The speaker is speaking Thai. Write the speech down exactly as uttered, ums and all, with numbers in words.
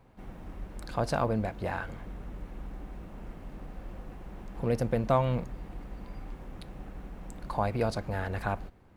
เขาจะเอาเป็นแบบอย่างผมเลยจำเป็นต้องขอให้พี่ออกจากงานนะครับ